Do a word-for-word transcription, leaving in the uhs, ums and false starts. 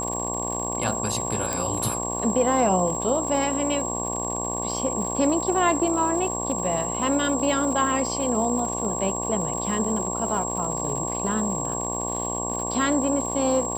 Yaklaşık bir ay oldu. Bir ay oldu ve hani şey, teminki verdiğim örnek gibi hemen bir anda her şeyin olmasını bekleme. Kendine bu kadar fazla yüklenme. Kendini sev,